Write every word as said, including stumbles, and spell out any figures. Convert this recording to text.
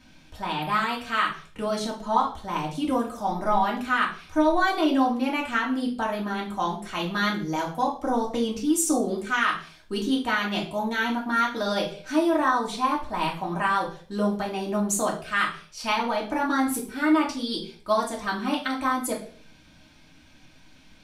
แผลได้ค่ะโดยเฉพาะแผลที่โดนของร้อนค่ะเพราะว่าในนมเนี่ยนะคะมีปริมาณของไขมันแล้วก็โปรตีนที่สูงค่ะวิธีการเนี่ยก็ง่ายมากๆเลยให้เราแช่แผลของเราลงไปในนมสดค่ะแช่ไว้ประมาณสิบห้านาทีก็จะทำให้อาการเจ็บ